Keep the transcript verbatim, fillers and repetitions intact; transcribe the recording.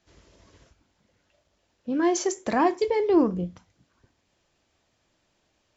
и моя сестра тебя любит